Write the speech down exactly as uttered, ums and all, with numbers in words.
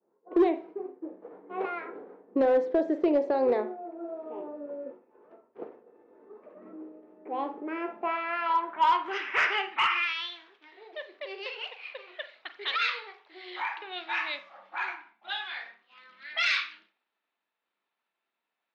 Come here. Hello. No, we're supposed to sing a song now. Christmas time, Christmas time. Come over here.